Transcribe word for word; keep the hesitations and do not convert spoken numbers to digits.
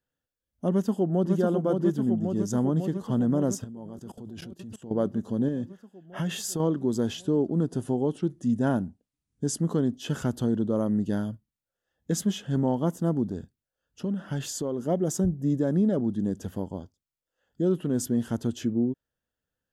البته خب ما دیگه الان باید بدونیم دیگه زمانی که کانمن از حماقت خودش و تیم صحبت میکنه هشت سال گذشته و اون اتفاقات رو دیدن. حس میکنید چه خطایی رو دارم میگم؟ اسمش حماقت نبوده، چون هشت سال قبل اصلا دیدنی نبود این اتفاقات. یادتون اسم این خطا چی بود؟